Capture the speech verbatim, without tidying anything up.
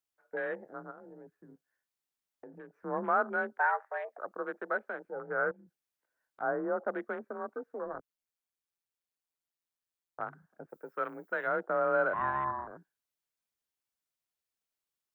Sei, aham, divertido. A gente se formado, né? Aproveitei bastante a viagem. Aí eu acabei conhecendo uma pessoa lá. Ah, essa pessoa era muito legal e tal, ela era.